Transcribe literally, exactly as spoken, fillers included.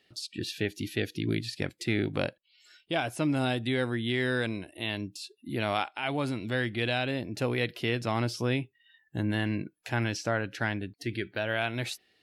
it's just fifty fifty. We just have two, but yeah, it's something that I do every year. And, and, you know, I, I wasn't very good at it until we had kids, honestly. And then kind of started trying to, to get better at it. And there's